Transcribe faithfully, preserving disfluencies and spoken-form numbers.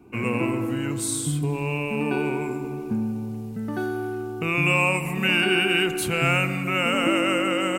Love you so, love me tender.